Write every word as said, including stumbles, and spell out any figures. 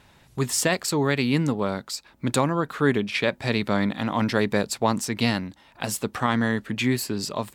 With sex already in the works, Madonna recruited Shep Pettibone and Andre Betts once again as the primary producers of